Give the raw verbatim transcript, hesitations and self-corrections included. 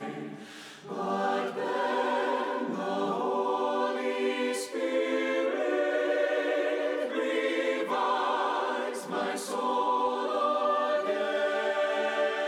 But then the Holy Spirit revives my soul.